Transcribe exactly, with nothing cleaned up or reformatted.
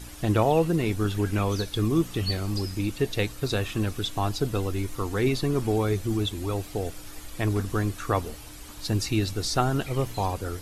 and all the neighbors would know that to move to him would be to take possession of responsibility for raising a boy who is willful and would bring trouble, since he is the son of a father